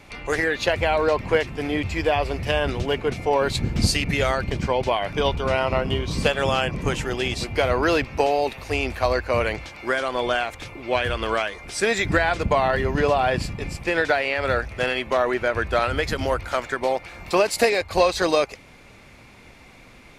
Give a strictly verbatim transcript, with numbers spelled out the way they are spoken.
We're here to check out real quick the new two thousand ten Liquid Force C P R control bar, built around our new centerline push release. We've got a really bold, clean color coding, red on the left, white on the right. As soon as you grab the bar, you'll realize it's thinner diameter than any bar we've ever done. It makes it more comfortable. So let's take a closer look.